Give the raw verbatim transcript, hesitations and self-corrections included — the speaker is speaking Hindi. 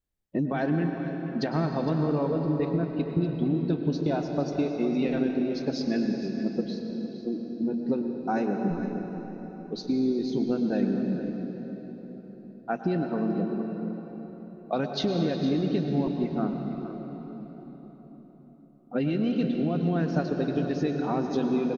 एनवायरमेंट जहाँ हवन हो रहा होगा, तुम देखना कितनी दूर तक उसके आसपास के एरिया में तुम्हें उसका स्मेल दिखेगा, मतलब सु- मतलब आएगा तुम्हें, उसकी सुगंध आएगी तुम्हें। आती है ना हवन जब, और अच्छी वाली आती है, ये नहीं कि धुआं की, हाँ। और ये नहीं कि धुआं धुआं एहसास होता है कि जो जैसे घास जल रही है,